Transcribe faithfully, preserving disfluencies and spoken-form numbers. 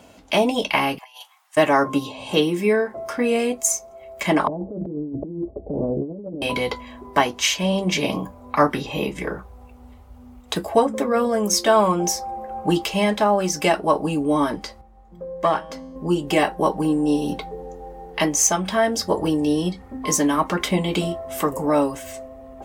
Any agony that our behavior creates can also be reduced or eliminated by changing our behavior. To quote the Rolling Stones, we can't always get what we want, but we get what we need. And sometimes what we need is an opportunity for growth.